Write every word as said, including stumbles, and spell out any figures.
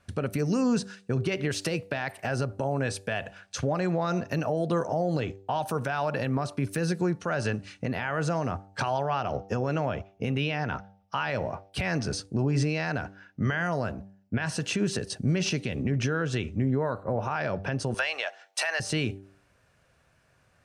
But if you lose, you'll get your stake back as a bonus bet. twenty-one and older only. Offer valid and must be physically present in Arizona, Colorado, Illinois, Indiana, Iowa, Kansas, Louisiana, Maryland, Massachusetts, Michigan, New Jersey, New York, Ohio, Pennsylvania, Tennessee,